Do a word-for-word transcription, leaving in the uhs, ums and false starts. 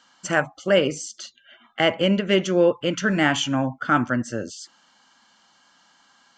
have placed at individual international conferences.